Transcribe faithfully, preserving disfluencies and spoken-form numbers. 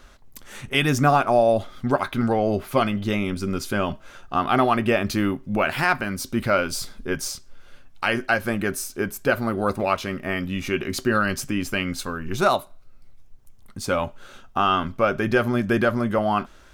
It is not all rock and roll funny games in this film. Um, I don't want to get into what happens because it's, I, I think it's it's definitely worth watching, and you should experience these things for yourself. So, um, but they definitely they definitely go on.